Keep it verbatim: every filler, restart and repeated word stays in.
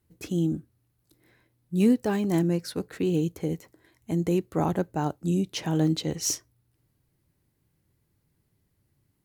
the team. New dynamics were created, and they brought about new challenges.